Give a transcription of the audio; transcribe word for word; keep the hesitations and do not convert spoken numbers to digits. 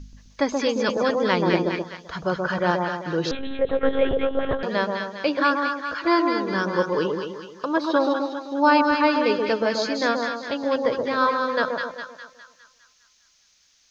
ꯇꯁꯦꯡꯅ ꯑꯣꯟꯂꯥꯏꯟꯗ ꯊꯕꯛ ꯈꯔ ꯂꯣꯏꯁꯤꯟꯒꯗꯕ ꯂꯩꯕꯅ ꯑꯩꯍꯥꯛ ꯈꯔ ꯅꯨꯡꯅꯥꯡꯕ ꯄꯣꯛꯏ ꯑꯃꯁꯨꯡ ꯋꯥꯏ ꯐꯥꯏ ꯂꯩꯇꯕ ꯑꯁꯤꯅ ꯑꯩꯉꯣꯟꯗ ꯌꯥꯝꯅ